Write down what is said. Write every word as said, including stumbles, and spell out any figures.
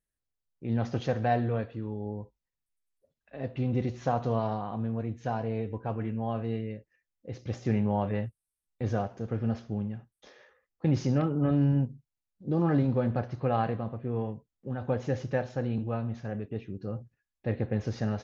Il nostro cervello è più, è più indirizzato a, a memorizzare vocaboli nuovi, espressioni nuove. Esatto, è proprio una spugna. Quindi sì, non, non- non una lingua in particolare, ma proprio una qualsiasi terza lingua mi sarebbe piaciuto, perché penso sia una